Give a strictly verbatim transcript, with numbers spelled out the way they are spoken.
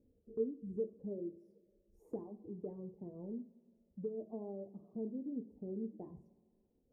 eight zip codes south of downtown, there are one hundred ten fast